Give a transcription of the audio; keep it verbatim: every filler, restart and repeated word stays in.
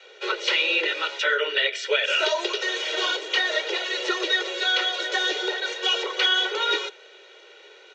My chain and my turtleneck sweater. So this one's dedicated to them girls that let us flop around.